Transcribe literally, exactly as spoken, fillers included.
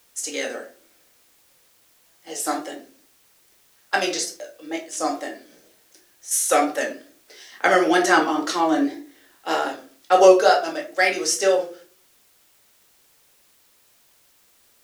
together as something. I mean, just make something. Something. I remember one time um, Colin, uh, I woke up, I mean, Randy was still